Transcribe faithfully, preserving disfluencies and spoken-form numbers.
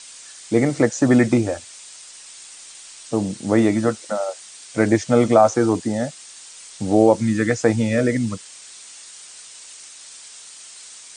लेकिन फ्लेक्सिबिलिटी है। तो वही है कि जो ट्रेडिशनल क्लासेस होती हैं वो अपनी जगह सही है, लेकिन